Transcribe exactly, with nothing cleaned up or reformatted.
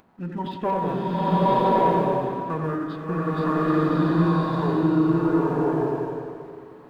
It was stolen, and I experienced it.